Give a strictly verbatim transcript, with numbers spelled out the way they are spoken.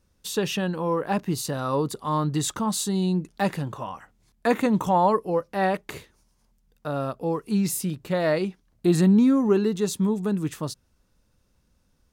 session or episode on discussing Eckankar. Eckankar or Ek uh, or E C K is a new religious movement which was